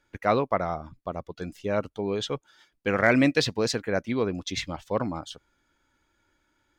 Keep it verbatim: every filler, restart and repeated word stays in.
mercado para, para potenciar todo eso, pero realmente se puede ser creativo de muchísimas formas.